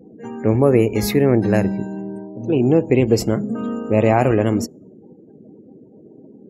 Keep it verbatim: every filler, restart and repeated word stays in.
ரொம்பவே எக்ஸ்பீரிமெண்டலாக இருக்குது. அதில் இன்னொரு பெரிய ப்ளஸ்னால் வேறு யாரும் இல்லை, நம்ம